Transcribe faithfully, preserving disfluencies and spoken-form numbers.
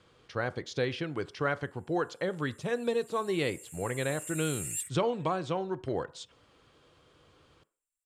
Traffic station with traffic reports every ten minutes on the eights, morning and afternoons. Zone by zone reports.